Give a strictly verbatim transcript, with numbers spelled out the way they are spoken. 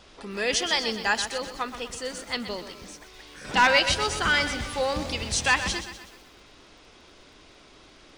commercial and industrial complexes and buildings. Directional signs inform, give instructions.